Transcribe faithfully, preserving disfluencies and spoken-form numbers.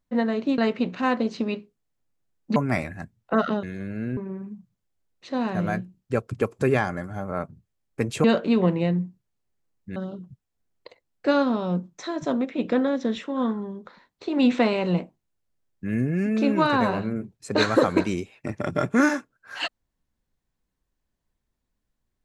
เป็นอะไรที่อะไรผิดพลาดในชีวิตช่วงไหนนะครับเออเอออืมอืมใช่สามารถยกยกตัวอย่างเลยไหมครับแบบเป็นช่วงเยอะอยู่เหมือนกันเออก็ถ้าจำไม่ผิดก็น่าจะช่วงที่มีแฟนแหละอืมคิดว่า แสดงว่าแสดงว่าเขาไม่ดี